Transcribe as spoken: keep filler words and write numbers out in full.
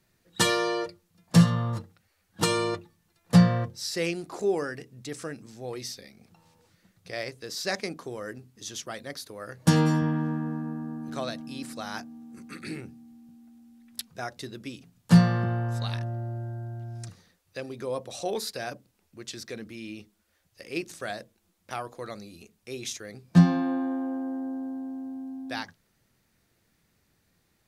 Same chord, different voicing. Okay, the second chord is just right next door. We call that E flat. Back to the B flat. Then we go up a whole step, which is going to be the eighth fret, power chord on the A string. Back.